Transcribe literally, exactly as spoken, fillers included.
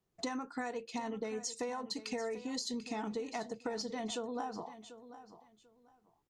Democratic candidates failed to carry Houston County at the presidential level.